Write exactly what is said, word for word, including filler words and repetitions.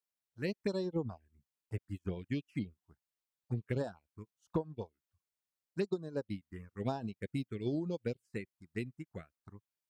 Lettera ai Romani, episodio cinque. Un creato sconvolto. Leggo nella Bibbia, in Romani capitolo uno, versetti ventiquattro